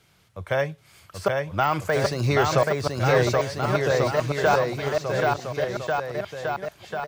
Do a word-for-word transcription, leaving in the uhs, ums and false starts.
Okay? Okay. So, now I'm facing okay. here, now so I'm facing here, so here, so here, so here, so here, so here, so